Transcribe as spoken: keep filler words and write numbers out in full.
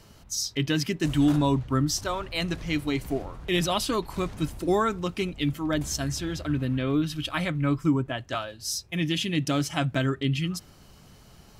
It does get the dual mode Brimstone and the Paveway four. It is also equipped with forward-looking infrared sensors under the nose, which I have no clue what that does. In addition, it does have better engines.